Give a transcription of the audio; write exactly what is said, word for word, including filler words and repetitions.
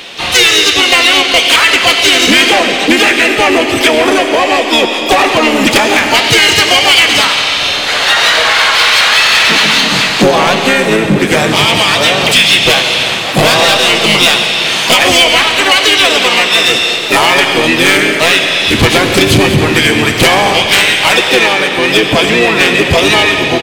நாளைக்கு வந்து இப்பதான் கிறிஸ்துமஸ் பண்டிகை முடிச்சோம். அடுத்த நாளைக்கு வந்து பதிமூணுல இருந்து பதினாலுக்கு